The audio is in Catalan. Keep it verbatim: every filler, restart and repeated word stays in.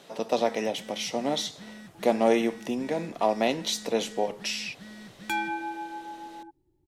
a totes aquelles persones que no hi obtinguen almenys tres vots.